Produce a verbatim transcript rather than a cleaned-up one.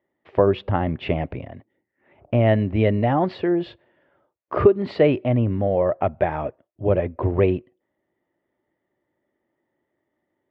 first-time champion. And the announcers couldn't say any more about what a great